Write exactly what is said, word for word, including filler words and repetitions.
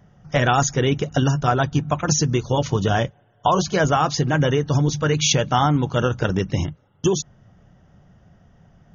eras करे कि अल्लाह ताला की पकड़ से बेखौफ हो जाए और उसके अजाब से न डरे, तो हम उस पर एक शैतान मुकर्रर कर देते हैं जो